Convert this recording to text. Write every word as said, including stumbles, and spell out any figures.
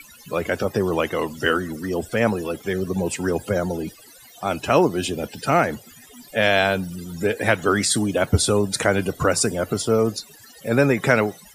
Like, I thought they were like a very real family. Like, they were the most real family on television at the time. And they had very sweet episodes, kind of depressing episodes. And then they kind of